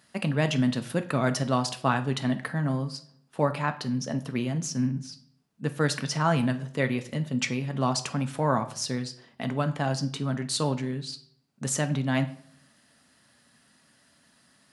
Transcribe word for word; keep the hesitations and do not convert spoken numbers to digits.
Second Regiment of Foot Guards had lost five lieutenant colonels, four captains, and three ensigns. The first Battalion of the thirtieth Infantry had lost twenty-four officers and one thousand two hundred soldiers. The seventy-ninth